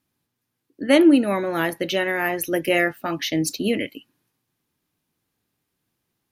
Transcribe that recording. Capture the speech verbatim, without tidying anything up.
Then we normalize the generalized Laguerre functions to unity.